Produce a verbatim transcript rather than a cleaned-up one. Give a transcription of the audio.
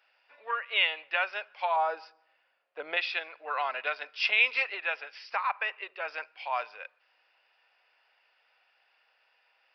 we're in doesn't pause the mission we're on. It doesn't change it. It doesn't stop it. It doesn't pause it.